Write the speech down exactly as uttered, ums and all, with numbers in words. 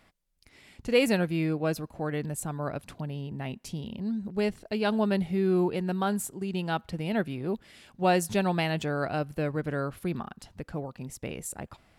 Today's interview was recorded in the summer of twenty nineteen with a young woman who, in the months leading up to the interview, was general manager of the Riveter Fremont, the co-working space I call.